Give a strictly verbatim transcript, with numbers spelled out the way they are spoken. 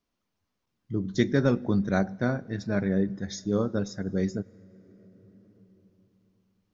L'objecte del contracte és la realització dels serveis del servidor.